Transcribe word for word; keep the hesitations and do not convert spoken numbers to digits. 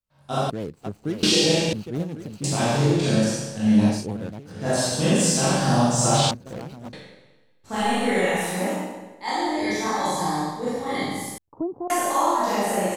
Upgrade for free. three hundred sixty-five returns and your next order. That's twins.com slash Planning for your next trip? Elevate your travel style with Quince. Quince has all project sites